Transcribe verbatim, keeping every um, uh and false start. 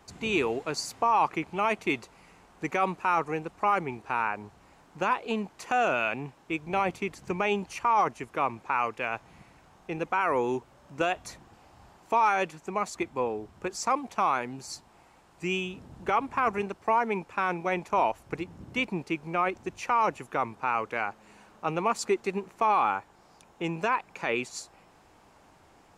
Steel, a spark ignited the gunpowder in the priming pan. That in turn ignited the main charge of gunpowder in the barrel that fired the musket ball. But sometimes the gunpowder in the priming pan went off, but it didn't ignite the charge of gunpowder, and the musket didn't fire. In that case,